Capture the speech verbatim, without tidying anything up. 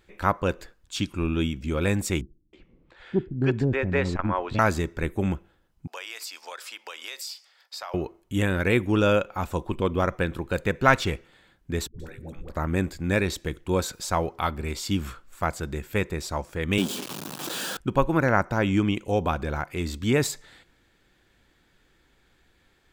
capăt ciclului violenței. Cât de des am auzit fraze precum băieții vor fi băieți sau e în regulă, a făcut-o doar pentru că te place, despre comportament nerespectuos sau agresiv față de fete sau femei. După cum relata Yumi Oba de la S B S,